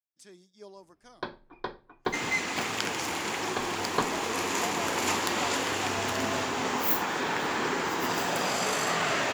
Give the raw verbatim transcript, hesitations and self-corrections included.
until you'll overcome.